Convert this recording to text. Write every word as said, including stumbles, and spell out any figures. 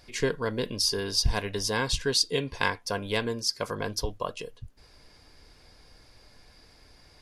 Patriot remittances had a disastrous impact on Yemen's governmental budget.